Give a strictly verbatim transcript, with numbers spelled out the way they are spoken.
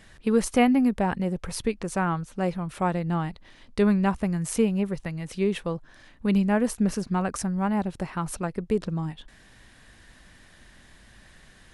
He was standing about near the Prospector's Arms late on Friday night, doing nothing and seeing everything as usual, when he noticed Missus Mullockson run out of the house like a bedlamite.